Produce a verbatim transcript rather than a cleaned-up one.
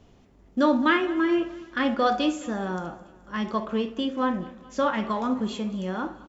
No, mine mine I got this uh I got creative one. So I got one question here.